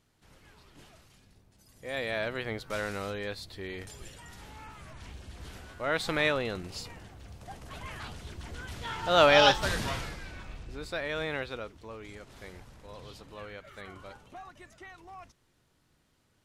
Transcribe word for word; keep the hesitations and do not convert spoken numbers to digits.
Yeah, yeah, everything's better in O D S T. Where are some aliens? Hello, alien. Is this an alien or is it a blowy up thing? Well, it was a blowy up thing, but.